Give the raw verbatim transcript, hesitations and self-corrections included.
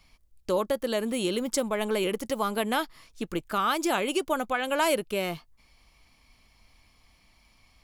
தோட்டத்துல இருந்து எலுமிச்சம் பழங்கள எடுத்துட்டு வாங்கன்னா, இப்படி காஞ்சு அழுகிப் போன பழங்களா இருக்கே.